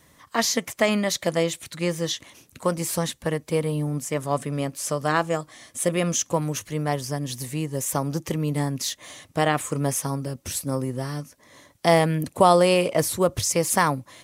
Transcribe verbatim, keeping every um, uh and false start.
Acha que tem nas cadeias portuguesas condições para terem um desenvolvimento saudável? Sabemos como os primeiros anos de vida são determinantes para a formação da personalidade. Um, qual é a sua percepção